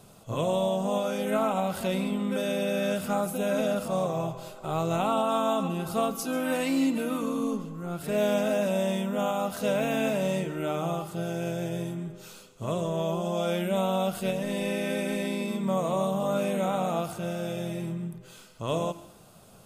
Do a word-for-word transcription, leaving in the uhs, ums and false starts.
Oy rachim bechazdecha ala mechatzereinu rachem rachem rachem oy rachem oy rachem